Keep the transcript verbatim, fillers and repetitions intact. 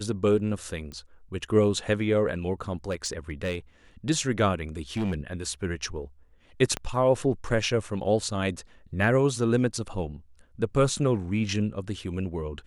the burden of things, which grows heavier and more complex every day, disregarding the human and the spiritual. Its powerful pressure from all sides narrows the limits of home, the personal region of the human world,